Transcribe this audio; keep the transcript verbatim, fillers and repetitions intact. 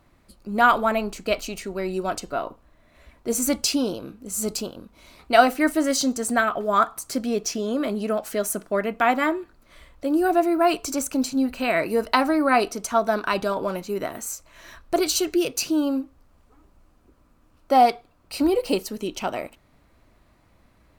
not wanting to get you to where you want to go. This is a team. This is a team. Now, if your physician does not want to be a team and you don't feel supported by them, then you have every right to discontinue care. You have every right to tell them, I don't want to do this. But it should be a team that communicates with each other.